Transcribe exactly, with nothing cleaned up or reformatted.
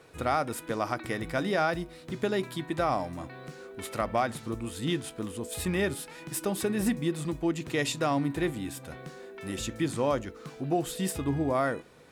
ilustradas pela Raquel Cagliari e pela equipe da Alma. Os trabalhos produzidos pelos oficineiros estão sendo exibidos no podcast da Alma Entrevista. Neste episódio, o bolsista do R U A R,